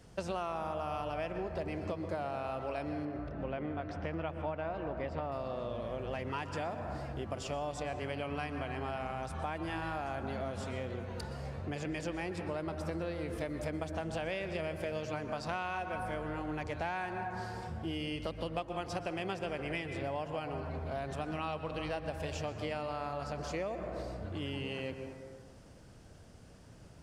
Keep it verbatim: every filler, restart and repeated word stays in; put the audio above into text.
La, la, la Verbo tenim com que volem, volem estendre fora el que és el, la imatge i per això o sigui, a nivell online venim a Espanya, a, o sigui, més, més o menys volem extendre i fem, fem bastants events, ja vam fer dos l'any passat, vam fer un, un aquest any i tot, tot va començar també amb esdeveniments. Llavors bueno, ens van donar l'oportunitat de fer això aquí a la, a l'Ascensió i